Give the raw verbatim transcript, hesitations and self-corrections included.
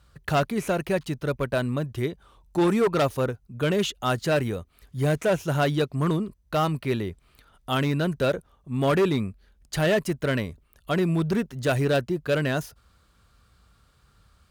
खाकीसारख्या चित्रपटांमध्ये कोरिओग्राफर गणेश आचार्य ह्याचा सहाय्यक म्हणून काम केले आणि नंतर मॉडेलिंग, छायाचित्रणे आणि मुद्रित जाहिराती करण्यास